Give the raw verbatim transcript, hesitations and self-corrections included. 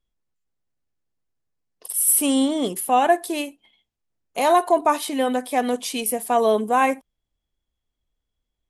Sim, fora que ela compartilhando aqui a notícia falando, ai,